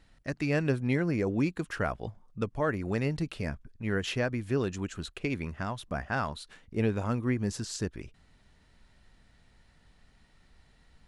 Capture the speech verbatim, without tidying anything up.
At the end of nearly a week of travel, the party went into camp near a shabby village which was caving house by house into the hungry Mississippi.